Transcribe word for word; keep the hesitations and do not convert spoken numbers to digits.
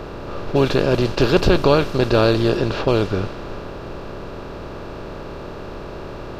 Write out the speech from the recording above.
holte er die dritte Goldmedaille in Folge.